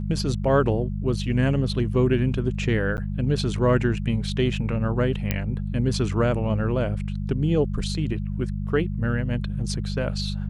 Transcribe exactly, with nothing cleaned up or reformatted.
Missus Bartle was unanimously voted into the chair, and Missus Rogers being stationed on her right hand, and Missus Rattle on her left, the meal proceeded with great merriment and success.